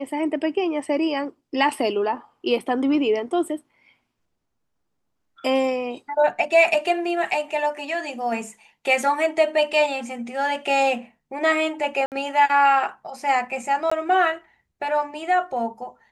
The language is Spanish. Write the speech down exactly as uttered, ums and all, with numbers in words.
esa gente pequeña serían las células y están divididas. Entonces, eh, Pero Es que, es que, en mi- es que lo que yo digo es que son gente pequeña en el sentido de que una gente que mida, o sea, que sea normal, pero mida poco,